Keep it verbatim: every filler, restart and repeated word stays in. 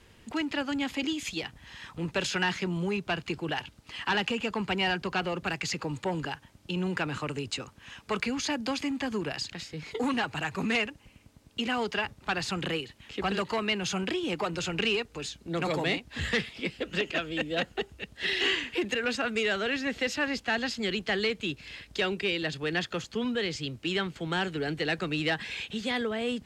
encuentra a doña Felicia, un personaje muy particular, a la que hay que acompañar al tocador para que se componga, y nunca mejor dicho, porque usa dos dentaduras, ¿sí? Una para comer y la otra para sonreír. Cuando come no sonríe, cuando sonríe pues no, no come. come. Qué precavida. Entre los admiradores de César está la señorita Leti, que aunque las buenas costumbres impidan fumar durante la comida, ella lo ha hecho